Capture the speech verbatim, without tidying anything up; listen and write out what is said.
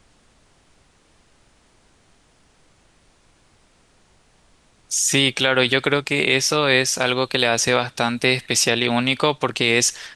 Sí, claro, yo creo que eso es algo que le hace bastante especial y único porque es